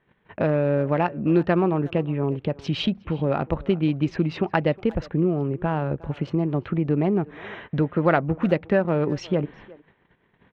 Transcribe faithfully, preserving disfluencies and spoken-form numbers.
Heu, voilà, notamment dans le cas du handicap psychique pour, heu, apporter des des solutions adaptées parce que nous, on n'est pas, heu, professionnels dans tous les domaines. Donc, heu, voilà, beaucoup d'acteurs, heu, aussi à